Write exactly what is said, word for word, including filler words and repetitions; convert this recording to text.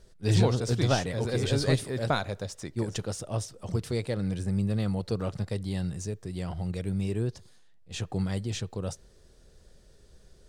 Ez most ez friss, várjál, ez, okay, ez, ez, ez egy, egy pár hetes cikk. Jó, ez. Csak azt, azt, hogy fogják ellenőrizni, minden ilyen motorra raknak egy ilyen, ezért, egy ilyen hangerőmérőt, és akkor megy, és akkor azt